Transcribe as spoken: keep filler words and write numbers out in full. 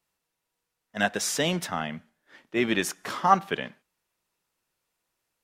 And at the same time, David is confident